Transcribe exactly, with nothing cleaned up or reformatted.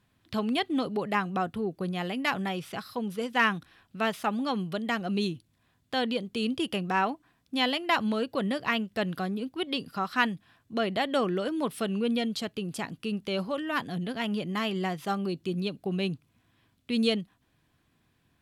Thống nhất nội bộ đảng bảo thủ của nhà lãnh đạo này sẽ không dễ dàng và sóng ngầm vẫn đang âm ỉ. Tờ Điện Tín thì cảnh báo, nhà lãnh đạo mới của nước Anh cần có những quyết định khó khăn bởi đã đổ lỗi một phần nguyên nhân cho tình trạng kinh tế hỗn loạn ở nước Anh hiện nay là do người tiền nhiệm của mình. Tuy nhiên,